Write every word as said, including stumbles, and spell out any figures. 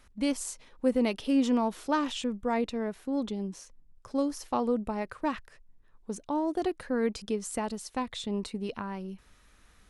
this with an occasional flash of brighter effulgence, close followed by a crack, was all that occurred to give satisfaction to the eye.